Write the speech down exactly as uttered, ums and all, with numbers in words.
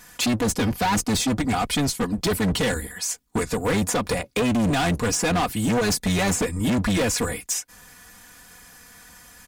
Cheapest and fastest shipping options from different carriers, with rates up to eighty-nine percent off U S P S and U P S rates.